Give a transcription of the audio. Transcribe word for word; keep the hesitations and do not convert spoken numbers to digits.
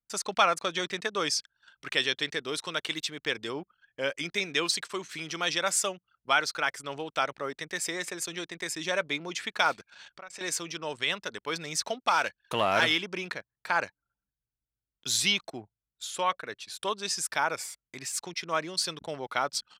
comparadas com a de oitenta e dois. Porque a de oitenta e dois, quando aquele time perdeu, uh, entendeu-se que foi o fim de uma geração. Vários craques não voltaram para oitenta e seis, e a seleção de oitenta e seis já era bem modificada. Para a seleção de noventa, depois nem se compara. Claro. Aí ele brinca. Cara, Zico, Sócrates, todos esses caras, eles continuariam sendo convocados